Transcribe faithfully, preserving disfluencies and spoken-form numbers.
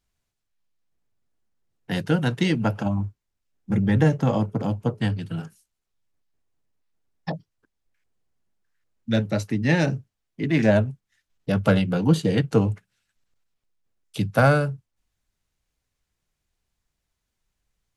Nah itu nanti bakal berbeda tuh output-outputnya gitu loh. Dan pastinya ini kan yang paling bagus yaitu kita